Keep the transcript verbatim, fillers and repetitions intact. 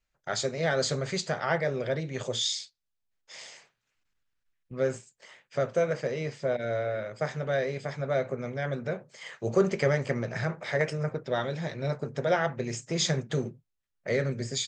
عشان إيه؟ علشان ما فيش ت عَجَل غريب يخُش. بس، فابتدى فإيه، ف فإحنا بقى إيه، فإحنا بقى كُنّا بنعمل ده، وكنت كمان كان من أهم الحاجات اللي أنا كنت باعملها إن أنا كنت بالعب بلاي ستيشن two أيام البلاي ستيشن